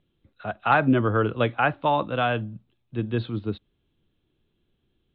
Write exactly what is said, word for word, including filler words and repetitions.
I, I've never heard of it. Like, I thought that I that this was the